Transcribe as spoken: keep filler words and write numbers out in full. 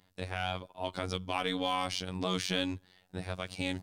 They have all kinds of body wash and lotion, and they have like hand